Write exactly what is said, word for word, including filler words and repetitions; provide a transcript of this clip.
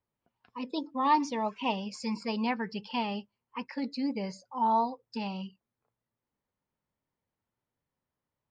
I think rhymes are okay, since they never decay. I could do this all day.